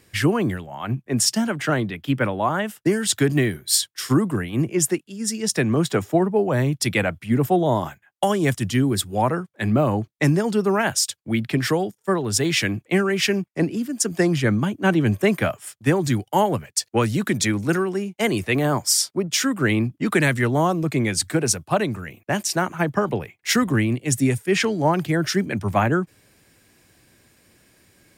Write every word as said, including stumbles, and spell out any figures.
enjoying your lawn instead of trying to keep it alive? There's good news. TruGreen is the easiest and most affordable way to get a beautiful lawn. All you have to do is water and mow, and they'll do the rest. Weed control, fertilization, aeration, and even some things you might not even think of. They'll do all of it, while you can do literally anything else. With TruGreen, you can have your lawn looking as good as a putting green. That's not hyperbole. TruGreen is the official lawn care treatment provider